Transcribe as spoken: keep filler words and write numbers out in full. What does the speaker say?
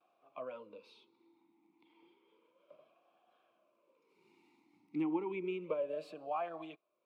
around us. Now, what do we mean by this, and why are we